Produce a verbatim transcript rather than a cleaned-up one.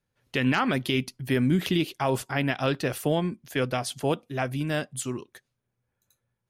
Der Name geht vermutlich auf eine alte Form für das Wort Lawine zurück.